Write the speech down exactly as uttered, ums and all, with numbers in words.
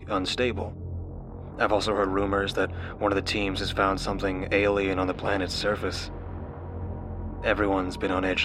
unstable. I've also heard rumors that one of the teams has found something alien on the planet's surface. Everyone's been on edge